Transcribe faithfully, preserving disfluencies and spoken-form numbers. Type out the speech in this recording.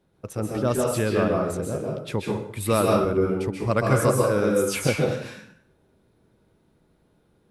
Zaten Plus Jedi mesela çok, çok güzel, güzel böyle çok para kazan. Evet.